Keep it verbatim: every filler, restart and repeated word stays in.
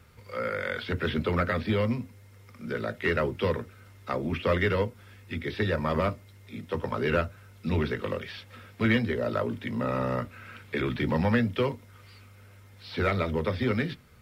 eh, se presentó una canción de la que era autor Augusto Algueró y que se llamaba, y toco madera, Nubes de Colores. Muy bien, llega la última, el último momento, se dan las votaciones.